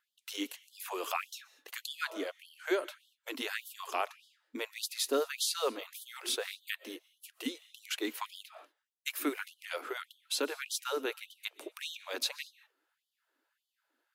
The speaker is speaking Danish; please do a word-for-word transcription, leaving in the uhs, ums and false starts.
de ikke har fået ret. Det kan godt være, at de er blevet hørt, men de har ikke fået ret. Men hvis de stadigvæk sidder med en følelse af, at de, fordi de måske ikke får ret, ikke føler, at de bliver hørt, så er det vel stadigvæk et, et problem, og jeg tænker,